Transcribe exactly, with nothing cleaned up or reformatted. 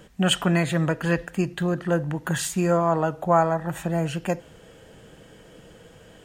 No es coneix amb exactitud l'advocació a la qual es refereix aquest